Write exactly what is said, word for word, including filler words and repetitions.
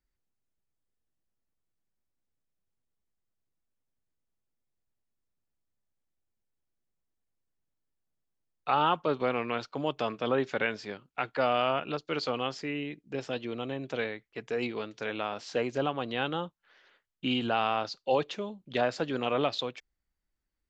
Ah, pues bueno, no es como tanta la diferencia. Acá las personas sí desayunan entre, ¿qué te digo? Entre las seis de la mañana y las ocho. Ya desayunar a las ocho